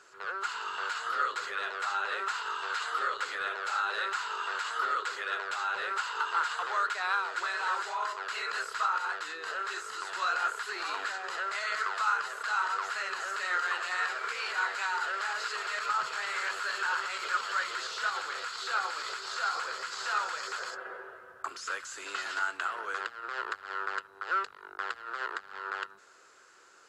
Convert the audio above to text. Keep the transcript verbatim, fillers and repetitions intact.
Girl, look at that body. Girl, look at that body. Girl, look at that body. I work out when I walk in the spot. This is what I see. Everybody stops and is staring at me. I got passion in my pants and I ain't afraid to show it, show it, show it, show it. I'm sexy and I know it.